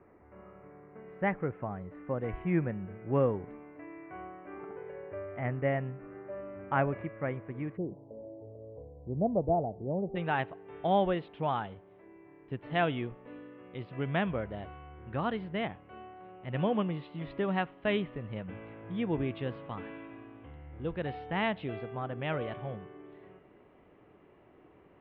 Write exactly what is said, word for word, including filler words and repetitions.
sacrifice for the human world. And then I will keep praying for you too. Remember, Bella, the only thing that I've always tried to tell you is remember that God is there. And the moment you still have faith in Him, you will be just fine. Look at the statues of Mother Mary at home.